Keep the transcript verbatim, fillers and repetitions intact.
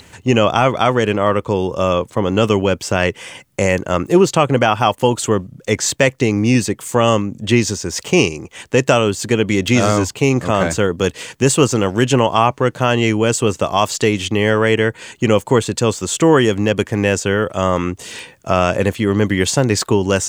You know, I, I read an article uh, from another website, and um, it was talking about how folks were expecting music from Jesus is King. They thought it was going to be a Jesus oh, is King concert, okay. but this was an original opera. Kanye West was the offstage narrator. You know, of course, it tells the story of Nebuchadnezzar. Um, uh, and if you remember your Sunday school lesson,